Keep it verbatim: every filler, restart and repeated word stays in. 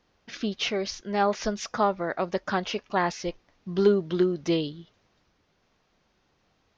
The cover features Nelson's cover of the country classic "Blue, Blue Day".